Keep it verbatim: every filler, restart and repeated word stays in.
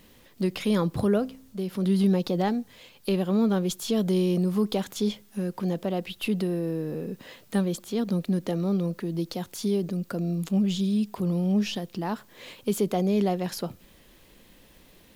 de créer un prologue des fondus du macadam et vraiment d'investir des nouveaux quartiers euh, qu'on n'a pas l'habitude euh, d'investir, donc notamment donc, des quartiers donc, comme Vongy, Collonges, Châtelard et cette année L'Aversois.